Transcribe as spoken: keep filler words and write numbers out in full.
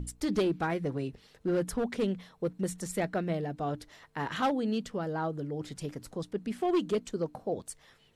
Today, by the way, we were talking with Mister Seakamela about uh, how we need to allow the law to take its course. But before we get to the courts,